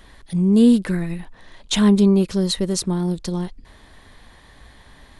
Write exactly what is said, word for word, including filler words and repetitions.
"A Negro," chimed in Nicholas with a smile of delight.